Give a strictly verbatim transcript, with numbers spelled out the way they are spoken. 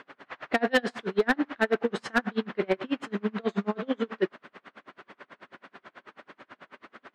Cada estudiant ha de cursar vint crèdits en un dels mòduls optatius.